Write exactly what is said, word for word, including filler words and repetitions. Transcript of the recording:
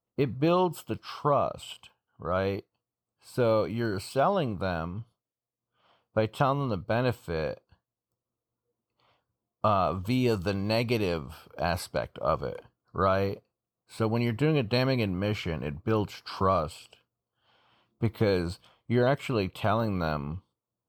it builds the trust, right? So you're selling them by telling them the benefit uh, via the negative aspect of it, right? So when you're doing a damning admission, it builds trust because you're actually telling them